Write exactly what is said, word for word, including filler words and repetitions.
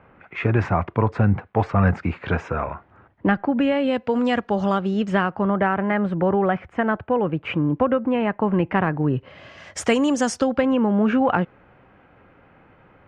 šedesát procent poslaneckých křesel. Na Kubě je poměr pohlaví v zákonodárném sboru lehce nadpoloviční, podobně jako v Nikaraguji. Stejným zastoupením mužů a